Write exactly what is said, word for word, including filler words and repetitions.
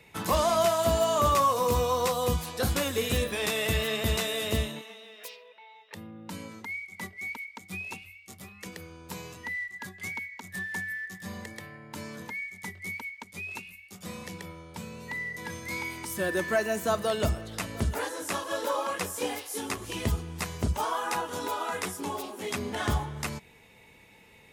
Oh, just believe it. So the presence of the Lord, the presence of the Lord is here to heal. The power of the Lord is moving now.